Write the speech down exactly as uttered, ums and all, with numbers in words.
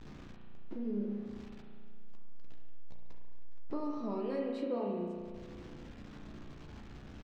嗯。哦，好，那你去吧，我们。